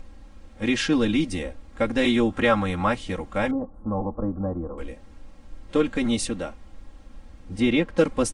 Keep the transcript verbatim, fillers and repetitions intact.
Решила Лидия, когда ее упрямые махи руками снова проигнорировали. Только не сюда. Директор постоянно